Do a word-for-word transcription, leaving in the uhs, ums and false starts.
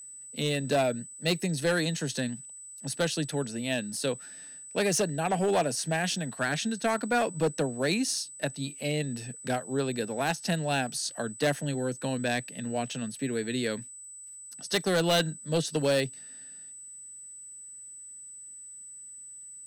and um, make things very interesting, especially towards the end. So, like I said, not a whole lot of smashing and crashing to talk about, but the race at the end got really good. The last ten laps are definitely worth going back and watching on Speedway Video. Stickler had led most of the way.